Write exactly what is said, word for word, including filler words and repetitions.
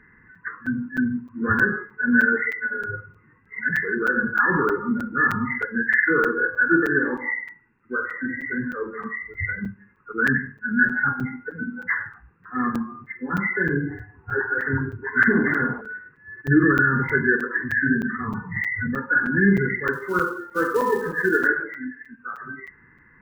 and, and run it, and there's uh, essentially right, an algorithm that runs that makes sure that everybody else who executes the same code comes to the same arrangement, and that happens to them. Um, the last thing I, I think we're really kind of noodle around this idea of a computing commons, and what that means is, like for, for a global computer, I just use two properties.